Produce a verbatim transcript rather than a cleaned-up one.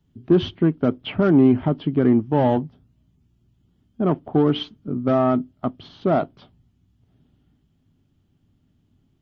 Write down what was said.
district attorney had to get involved, and of course that upset